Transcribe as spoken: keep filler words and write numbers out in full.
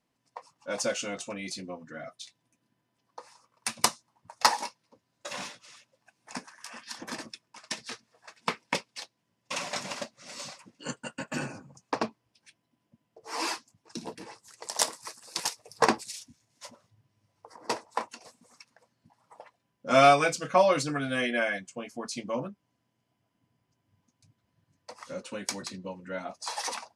That's actually on a twenty eighteen Bowman Draft. Uh, Lance McCullers, number to ninety-nine, twenty fourteen Bowman. Uh, twenty fourteen Bowman Draft.